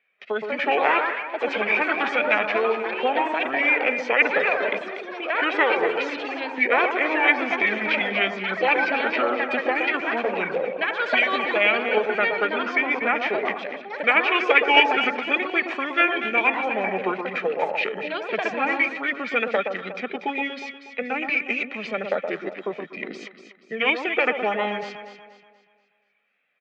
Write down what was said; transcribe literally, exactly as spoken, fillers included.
Birth Control Act is one hundred percent natural, hormone-free, and side effect-free. Here's how it works. The app analyzes daily changes in your body temperature to find your fertile window, so you can plan or prevent pregnancy naturally. Natural Cycles is a clinically proven, non-hormonal birth control option that's ninety-three percent effective with typical use and ninety-eight percent effective with perfect use. No synthetic hormones,